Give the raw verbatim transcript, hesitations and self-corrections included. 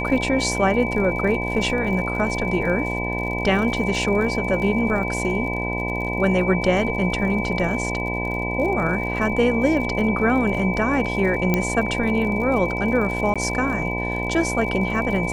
creatures slided through a great fissure in the crust of the earth, down to the shores of the Liedenbrock Sea, when they were dead and turning to dust? Or had they lived and grown and died here in this subterranean world under a false sky, just like inhabitants